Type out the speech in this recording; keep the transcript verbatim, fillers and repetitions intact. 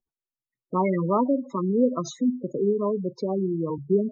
By in oarder fan mear as fyftich euro betelje jo gjin